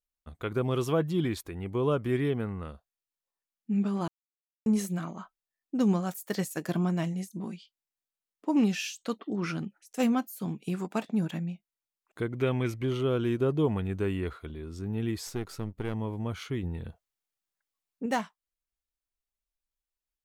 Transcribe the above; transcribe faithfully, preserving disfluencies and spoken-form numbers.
Когда мы разводились, ты не была беременна. Была. Не знала. Думала, от стресса гормональный сбой. Помнишь тот ужин с твоим отцом и его партнерами? Когда мы сбежали и до дома не доехали, занялись сексом прямо в машине. Да.